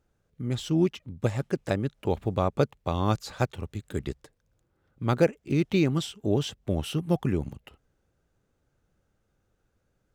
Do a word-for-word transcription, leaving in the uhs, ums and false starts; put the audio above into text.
مےٚ سوٗنچ بہٕ ہیکہٕ تمہِ تحفہٕ باپت پانژھ ہتھَ رۄپیہ كڈِتھ ، مگر اے ٹی ایمس اوس پونسہٕ مۄکلیومُت۔